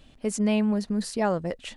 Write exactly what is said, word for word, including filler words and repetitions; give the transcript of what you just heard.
His name was Musyalovich.